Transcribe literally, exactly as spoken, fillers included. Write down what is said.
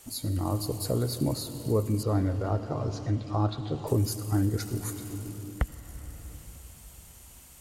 Nationalsozialismus wurden seine Werke als entartete Kunst eingestuft.